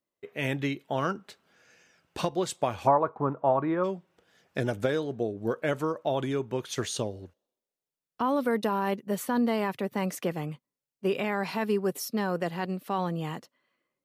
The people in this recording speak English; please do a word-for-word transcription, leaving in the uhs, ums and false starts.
Andy Arndt, published by Harlequin Audio and available wherever audiobooks are sold. Oliver died the Sunday after Thanksgiving, the air heavy with snow that hadn't fallen yet.